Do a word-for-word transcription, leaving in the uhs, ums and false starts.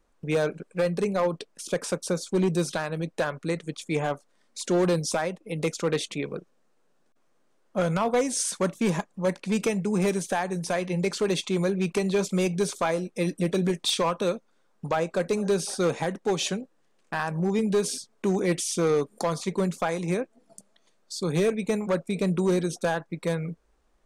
we are rendering out successfully this dynamic template which we have stored inside index.html. Uh, now guys, what we what we can do here is that inside index.html we can just make this file a little bit shorter by cutting this uh, head portion and moving this to its uh, consequent file here. So here we can what we can do here is that we can